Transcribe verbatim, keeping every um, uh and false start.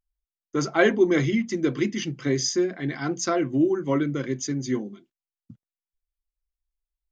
Das Album erhielt in der britischen Presse eine Anzahl wohlwollender Rezensionen.